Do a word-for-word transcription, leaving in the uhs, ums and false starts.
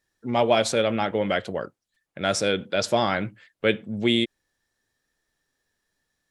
my wife said, I'm not going back to work. And I said, that's fine. But we